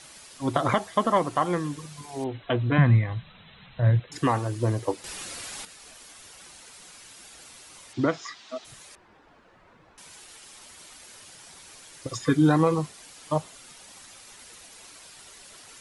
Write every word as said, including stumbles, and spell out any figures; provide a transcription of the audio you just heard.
وأخدت فترة بتعلم برضه أسباني يعني. آه، تسمع عن الأسباني طبعا. بس بس للأمانة.